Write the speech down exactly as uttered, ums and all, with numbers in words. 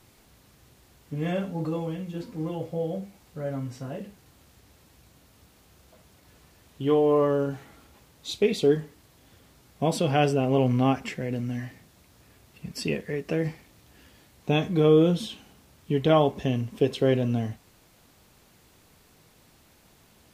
And then we'll go in just a little hole right on the side. Your spacer also has that little notch right in there. You can see it right there. That goes, your dowel pin fits right in there.